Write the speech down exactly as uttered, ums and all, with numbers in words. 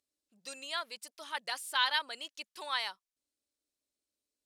ਦੁਨੀਆ ਵਿੱਚ ਤੁਹਾਡਾ ਸਾਰਾ ਮਨੀ ਕਿੱਥੋਂ ਆਇਆ?